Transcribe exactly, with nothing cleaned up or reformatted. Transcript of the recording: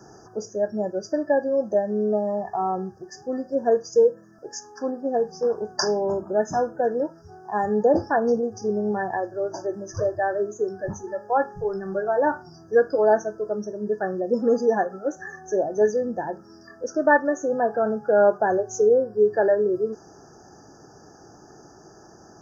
उससे अपने एडजस्टमेंट कर रही हूँ। देन मैं एक स्पूली की हेल्प से एक स्पूली की हेल्प से उसको ब्रश आउट कर रही हूँ। And then finally cleaning my eyebrows with mascara, वही same concealer pot four number वाला, जो थोड़ा सा तो कम से कम डिफाइन लगे मेरी आईब्रोज। सो या जस्ट डूइंग दैट। उसके बाद मैं सेम आइकॉनिक पैलेट से ये कलर ले रही हूँ